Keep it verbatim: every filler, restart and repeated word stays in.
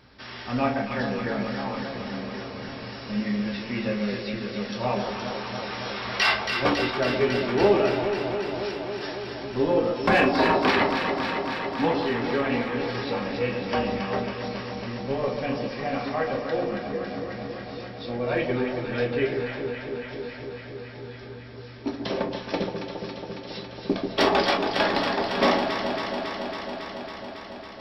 I'm not going to turn the camera on. And you can just feed them with a teeth of flour. Once you start getting below that, below the fence, most of your joining is on the edges anyhow. Below the fence, it's kind of hard to hold it here. So what I do is I take it.